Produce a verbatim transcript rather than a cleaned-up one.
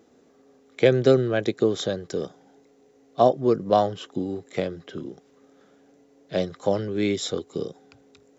Camden Medical Centre Outward Bound School Camp two and Conway Circle